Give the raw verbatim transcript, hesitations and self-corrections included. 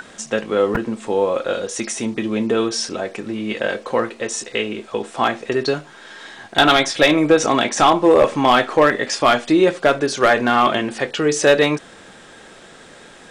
that were written for sixteen bit uh, Windows, like the uh, Cork S A zero five editor. And I'm explaining this on an example of my Cork X five D. I've got this right now in factory settings.